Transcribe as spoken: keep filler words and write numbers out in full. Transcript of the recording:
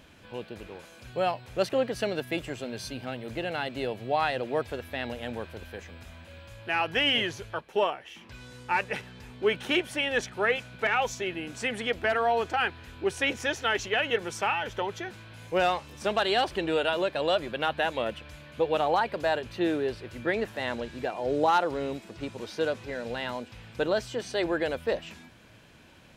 pull it through the door. Well, let's go look at some of the features on this Sea Hunt. You'll get an idea of why it'll work for the family and work for the fishermen. Now these are plush. I, we keep seeing this great bow seating. It seems to get better all the time. With seats this nice, you gotta get a massage, don't you? Well, somebody else can do it. I, look, I love you, but not that much. But what I like about it too is if you bring the family, you got a lot of room for people to sit up here and lounge. But let's just say we're gonna fish.